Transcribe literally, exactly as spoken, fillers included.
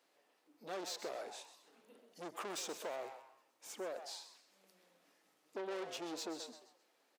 Nice guys. You crucify threats. The Lord Jesus